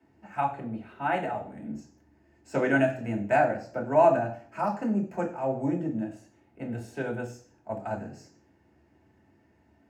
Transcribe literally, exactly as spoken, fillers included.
How can we hide our wounds so we don't have to be embarrassed, but rather, how can we put our woundedness in the service of others?